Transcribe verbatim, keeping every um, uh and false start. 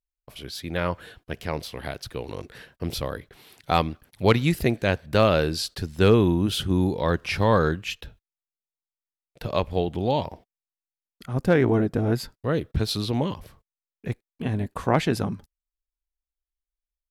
officers. See, now my counselor hat's going on. I'm sorry. Um, what do you think that does to those who are charged to uphold the law? I'll tell you what it does. Right. Pisses them off. It, and it crushes them.